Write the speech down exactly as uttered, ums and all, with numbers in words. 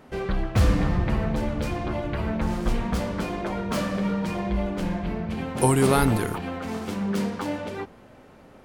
Audiolandr.